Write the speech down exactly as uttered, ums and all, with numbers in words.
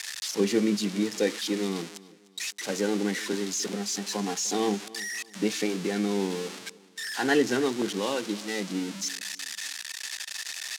Hoje eu me divirto aqui no, fazendo algumas coisas de segurança da informação, defendendo, analisando alguns logs, né, de,